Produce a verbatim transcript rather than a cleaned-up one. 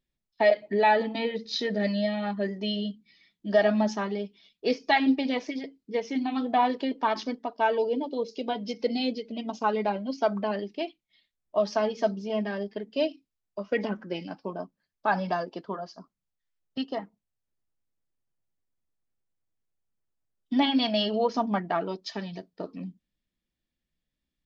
ह- लाल मिर्च, धनिया, हल्दी, गरम मसाले। इस टाइम पे जैसे जैसे नमक डाल के पांच मिनट पका लोगे ना, तो उसके बाद जितने जितने मसाले डालने हो सब डाल के और सारी सब्जियां डाल करके और फिर ढक देना थोड़ा, पानी डाल के थोड़ा सा। ठीक है। नहीं नहीं नहीं, वो सब मत डालो, अच्छा नहीं लगता तुम्हें।